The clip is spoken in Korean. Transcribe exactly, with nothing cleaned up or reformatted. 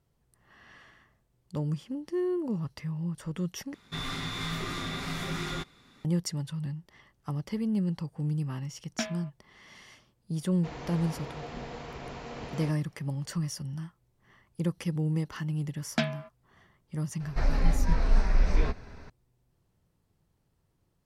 너무 힘든 것 같아요. 저도 충 아니었지만 저는 아마 태빈님은 더 고민이 많으시겠지만 이종따면서도 내가 이렇게 멍청했었나? 이렇게 몸에 반응이 느렸었나? 이런 생각을 많이 했습니다.